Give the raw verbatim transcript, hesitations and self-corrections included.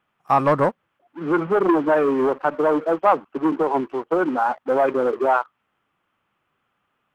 አሎዶ ዝርዝር ነጋይ ወታደራዊ ጠባብ ትግንቶ ሆንቶሰ ለባይ ደረጃ